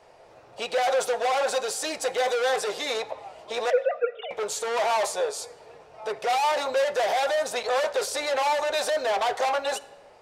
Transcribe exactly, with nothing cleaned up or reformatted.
He gathers the waters of the sea together as a heap. He lays them in storehouses. The God who made the heavens, the earth, the sea, and all that is in them. I come in this